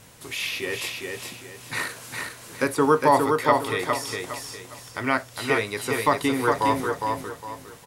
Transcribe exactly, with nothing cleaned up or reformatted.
Oh, shit. Shit. That's a rip-off of Cupcakes. Cupcakes. I'm not I'm kidding. Not it's kidding. a fucking rip-off. Rip